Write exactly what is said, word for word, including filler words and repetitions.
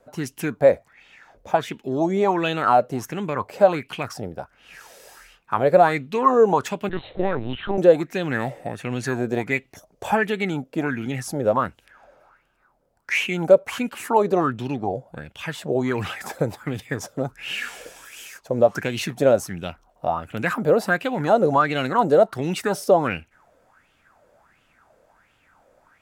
아티스트 백, 팔십오 위에 올라있는 아티스트는 바로 켈리 클락슨입니다. 아메리칸 아이돌 뭐 첫 번째 시대 우승자이기 때문에 젊은 세대들에게 폭발적인 인기를 누리긴 했습니다만 퀸과 핑크 플로이드를 누르고 팔십오 위에 올라있다는 점에 대해서는 좀 납득하기 쉽지는 않습니다. 아, 그런데 한편으로 생각해보면 음악이라는 건 언제나 동시대성을